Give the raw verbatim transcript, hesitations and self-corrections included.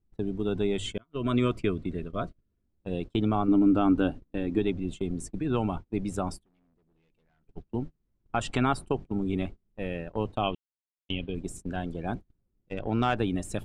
Tabi burada yaşayan Romaniot Yahudileri var. E, kelime anlamından da e, görebileceğimiz gibi Roma ve Bizans döneminde buraya gelen toplum. Aşkenaz toplumu yine e, Orta Avrupa bölgesinden gelen. E, onlar da yine Sefard